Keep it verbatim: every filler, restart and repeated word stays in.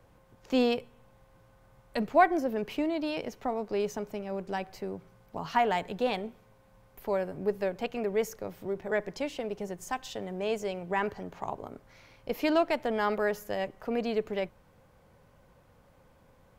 The importance of impunity is probably something I would like to, well, highlight again for the, with the, taking the risk of rep repetition, because it's such an amazing, rampant problem. If you look at the numbers, the Committee to Protect